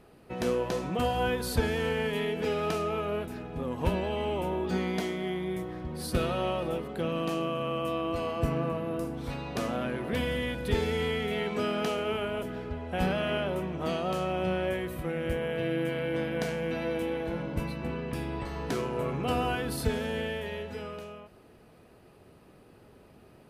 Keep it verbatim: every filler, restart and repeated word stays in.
You're my Savior, the Holy Son of God, my Redeemer and my friend. You're my Savior.